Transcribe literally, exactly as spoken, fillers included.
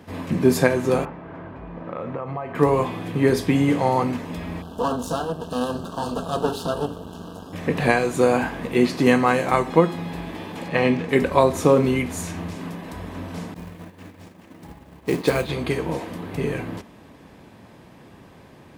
This has a uh, the micro U S B on one side, and on the other side it has a H D M I output, and it also needs a charging cable here.